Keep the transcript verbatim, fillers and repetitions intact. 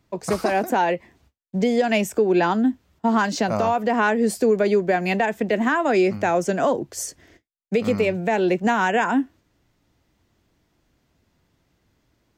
också för att så här, Dion är i skolan. Har han känt ja. av det här? Hur stor var jordbävningen där? För den här var ju mm. Thousand Oaks. Vilket mm. är väldigt nära.